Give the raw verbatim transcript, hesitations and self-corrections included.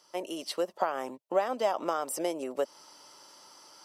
each with Prime. Round out Mom's menu with